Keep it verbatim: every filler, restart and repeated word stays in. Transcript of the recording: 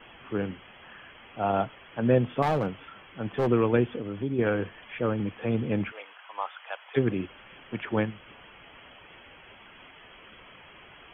grim. Uh, and then silence until the release of a video showing the team entering Hamas captivity, which went